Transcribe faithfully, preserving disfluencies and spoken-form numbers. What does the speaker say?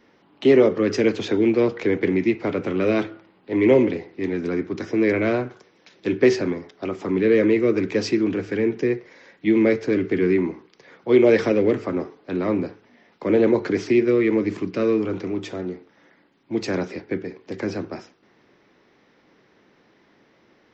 Quiero aprovechar estos segundos que me permitís para trasladar, en mi nombre y en el de la Diputación de Granada, el pésame a los familiares y amigos del que ha sido un referente y un maestro del periodismo. Hoy nos ha dejado huérfanos en la onda. Con él hemos crecido y hemos disfrutado durante muchos años. Muchas gracias, Pepe. Descansa en paz.